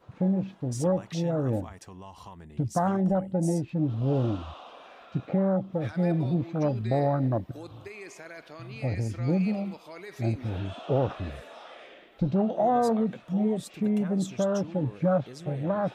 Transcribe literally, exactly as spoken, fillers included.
finish the work we are in, to bind up the nation's wounds, to care for him who was born, for his widow and for his orphan, to do all which we achieve and cherish a just, lasting